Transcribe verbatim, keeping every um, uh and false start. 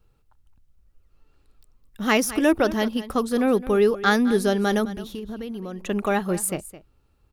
হাইস্কুলৰ প্ৰধান শিক্ষকজনৰ উপৰিও আন দুজনমানক বিশেষভাৱে নিমন্ত্ৰণ কৰা হৈছে